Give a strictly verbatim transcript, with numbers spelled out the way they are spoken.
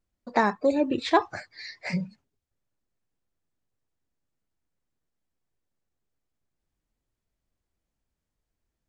tạc tôi hay bị sốc.